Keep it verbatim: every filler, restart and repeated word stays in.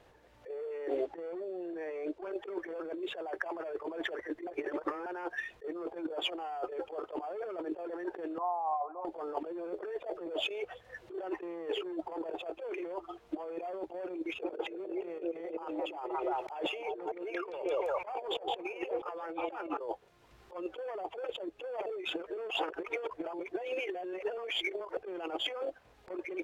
eh, de un eh, encuentro que organiza la Cámara de Comercio Argentina y de Metropolitana en un hotel de la zona de Puerto Madero. Lamentablemente no habló con los medios de prensa, pero sí durante su conversatorio moderado por el vicepresidente de AmCham. Allí lo que dijo: vamos a seguir avanzando con toda la fuerza y toda la disciplina de la unidad y la legalidad de la nación, porque el